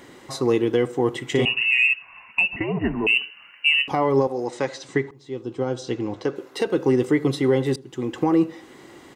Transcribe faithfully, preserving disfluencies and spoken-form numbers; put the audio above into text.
oscillator, therefore to change power level affects the frequency of the drive signal. Typ typically the frequency ranges between twenty